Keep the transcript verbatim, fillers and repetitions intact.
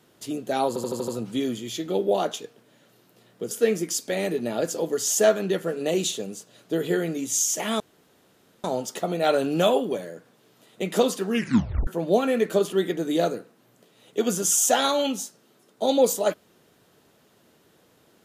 eighteen thousand views. You should go watch it. But this thing's expanded now. It's over seven different nations. They're hearing these sounds coming out of nowhere in Costa Rica, from one end of Costa Rica to the other. It was the sounds almost like